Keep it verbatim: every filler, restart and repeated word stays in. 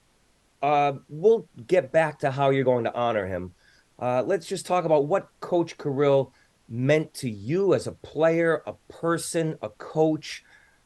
Uh, we'll get back to how you're going to honor him. Uh, let's just talk about what Coach Kirill meant to you as a player, a person, a coach.